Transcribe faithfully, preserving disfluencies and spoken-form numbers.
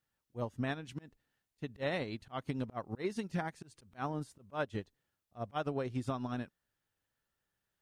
Wealth Management today, talking about raising taxes to balance the budget. Uh, by the way, he's online at